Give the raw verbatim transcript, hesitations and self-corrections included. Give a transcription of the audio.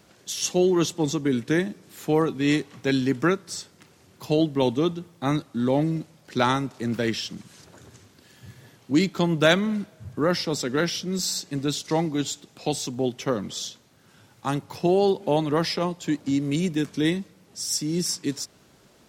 sole responsibility for the deliberate, cold-blooded and long-planned invasion. We condemn Russia's aggressions in the strongest possible terms and call on Russia to immediately cease its